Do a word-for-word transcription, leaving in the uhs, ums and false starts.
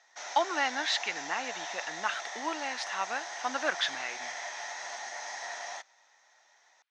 Omwenners kinne nije wike een nacht oerlêst hawwe fan de wurksumheden.